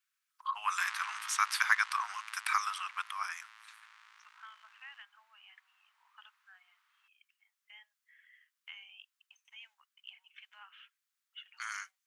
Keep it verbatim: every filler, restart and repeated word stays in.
هو اللي هيقتلهم، فساعات في حاجات اه ما بتتحلش غير بالدعاء يعني. سبحان الله، فعلا هو يعني وخلقنا يعني الإنسان آه، إزاي م- يعني في ضعف، مش اللي هو مم.